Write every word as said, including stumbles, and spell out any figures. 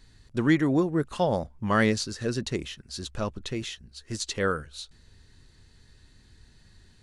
The reader will recall Marius's hesitations, his palpitations, his terrors.